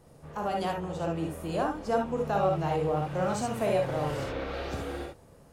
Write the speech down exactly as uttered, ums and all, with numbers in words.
A banyar-nos al migdia ja en portàvem d'aigua, però no se'n feia prou.